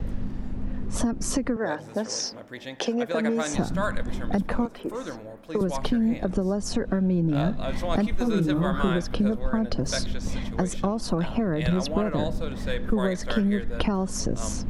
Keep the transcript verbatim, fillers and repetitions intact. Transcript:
Some cigarettes, king of the Misa, and Cotys, who was king of the Lesser Armenia, uh, and Polino, who was king of Pontus, as also Herod his brother, who was king of Chalcis.